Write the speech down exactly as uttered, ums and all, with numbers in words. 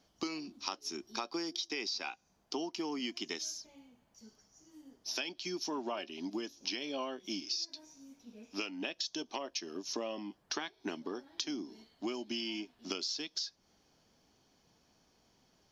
分発各駅停車東京行きです。Thank you for riding with ジェイアール East. The next departure from track number two will be the six